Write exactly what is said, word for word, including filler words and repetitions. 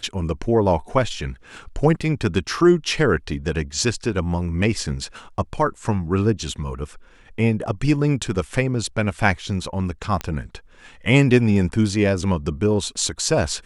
on the poor law question, pointing to the true charity that existed among Masons apart from religious motive, and appealing to the famous benefactions on the continent. And in the enthusiasm of the bill's success,